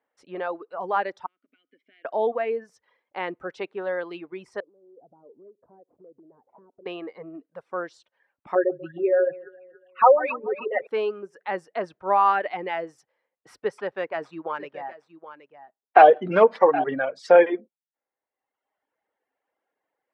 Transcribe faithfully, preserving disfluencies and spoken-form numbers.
You know, a lot of talk about the Fed always, and particularly recently about rate cuts maybe not happening in the first part of the year. How are you looking at things as as broad and as specific as you want to get? As you want to get. Uh, no problem, Rena. So